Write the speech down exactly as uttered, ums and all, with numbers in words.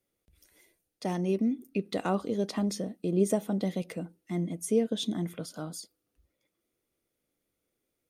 Daneben übte auch ihre Tante Elisa von der Recke einen erzieherischen Einfluss aus.